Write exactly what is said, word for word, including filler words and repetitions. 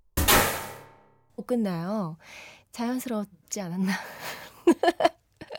못 끝나요. 자연스럽지 않았나?